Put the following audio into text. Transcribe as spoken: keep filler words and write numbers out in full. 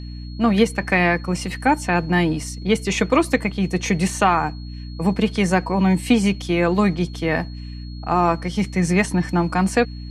Ну, есть такая классификация, одна из. Есть еще просто какие-то чудеса, вопреки законам физики, логики, каких-то известных нам концептов.